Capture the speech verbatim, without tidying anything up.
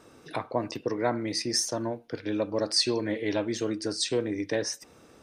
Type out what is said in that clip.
A quanti programmi esistano per l'elaborazione e la visualizzazione di testi